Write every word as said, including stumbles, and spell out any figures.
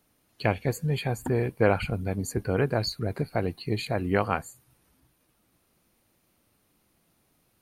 کرکس نشسته درخشانترین ستاره در صورت فلکی شلیاق است.